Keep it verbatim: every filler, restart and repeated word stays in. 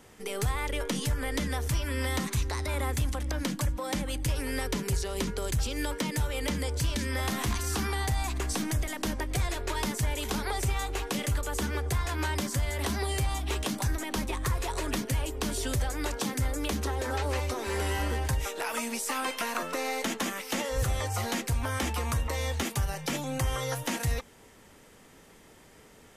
De barrio y yo una nena fina, cadera de infarto en mi cuerpo de vitrina, con mis ojitos chinos que no vienen de China. Ay, si me ve, si mente le explota que lo puede hacer. Y vamos a cien, qué rico pasamos hasta el amanecer. Muy bien, que cuando me vaya haya un replay. Estoy sudando Chanel mientras lo hago con él. La baby sabe karate, ajedrez en la cama que mate, espada china y hasta ready.